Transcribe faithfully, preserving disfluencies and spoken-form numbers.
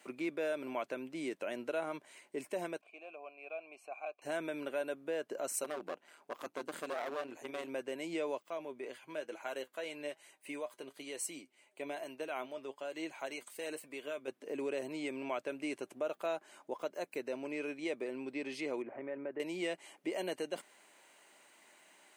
فرقيبة من معتمدية عين دراهم التهمت خلالها النيران مساحات هامة من غابات الصنوبر، وقد تدخل أعوان الحماية المدنية وقاموا بإخماد الحريقين في وقت قياسي. كما اندلع منذ قليل حريق ثالث بغابة الوراهنية من معتمدية طبرقة، وقد أكد منير الريابة المدير الجهوي للحماية المدنية بأن تدخل